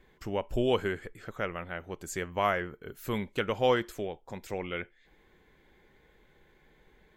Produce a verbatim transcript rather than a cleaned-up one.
prova på hur själva den här H T C Vive funkar. Du har ju två kontroller